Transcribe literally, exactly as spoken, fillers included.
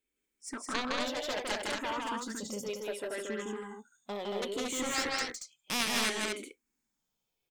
So I'm going to check that the Holocaust statistics was original, um, Mickey Short, and